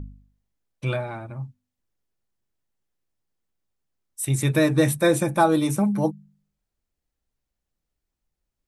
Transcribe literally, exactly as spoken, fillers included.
Claro. Sí, sí, te, te- te- se estabiliza un poco.